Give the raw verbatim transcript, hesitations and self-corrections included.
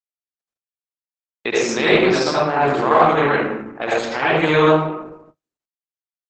Its name is sometimes wrongly written as Triangulum